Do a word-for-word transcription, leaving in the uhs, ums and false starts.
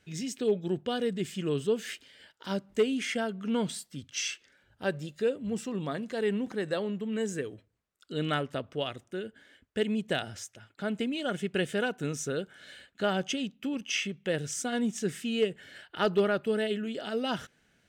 Există o grupare de filozofi atei și agnostici, adică musulmani care nu credeau în Dumnezeu. În alta poartă permitea asta. Cantemir ar fi preferat însă ca acei turci și persani să fie adoratori ai lui Allah,